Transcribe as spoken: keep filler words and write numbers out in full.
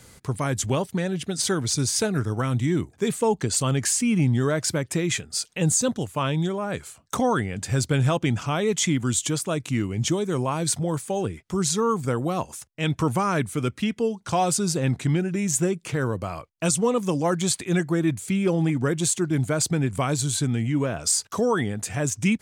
provides wealth management services centered around you. They focus on exceeding your expectations and simplifying your life. Corient has been helping high achievers just like you enjoy their lives more fully, preserve their wealth, and provide for the people, causes, and communities they care about. As one of the largest integrated fee-only registered investment advisors in the U S, Corient has deep